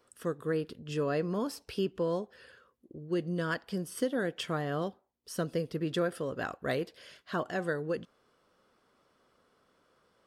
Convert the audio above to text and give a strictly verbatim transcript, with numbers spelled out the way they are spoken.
for great joy. Most people would not consider a trial something to be joyful about, right? However, what